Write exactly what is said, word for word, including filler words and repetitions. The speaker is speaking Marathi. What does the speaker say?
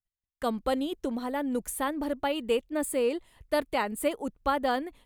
कंपनी तुम्हाला नुकसान भरपाई देत नसेल, तर त्यांचे उत्पादन